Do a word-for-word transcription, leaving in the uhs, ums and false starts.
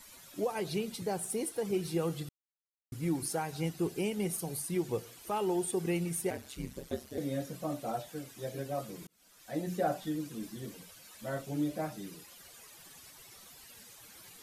O agente da sexta Região de Civil, Sargento Emerson Silva, falou sobre a iniciativa. Uma experiência fantástica e agregadora. A iniciativa inclusiva marcou minha carreira.